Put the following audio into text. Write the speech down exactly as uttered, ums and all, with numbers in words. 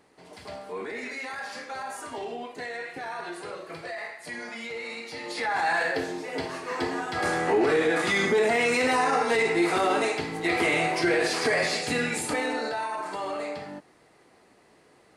Well, maybe I should buy some old tab collars. Welcome back to the age of jive. Where have you been hanging out lately, honey? You can't dress trashy till you spend